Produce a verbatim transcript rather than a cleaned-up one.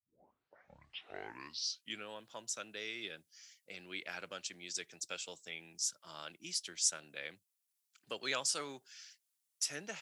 you know, on Palm Sunday, and and we add a bunch of music and special things on Easter Sunday. But we also tend to